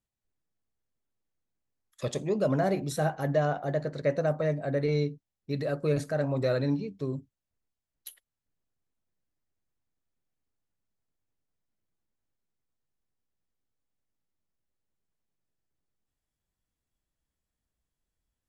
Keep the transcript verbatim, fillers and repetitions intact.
Cocok juga, menarik. Bisa ada ada keterkaitan apa yang ada di ide aku yang sekarang mau jalanin gitu.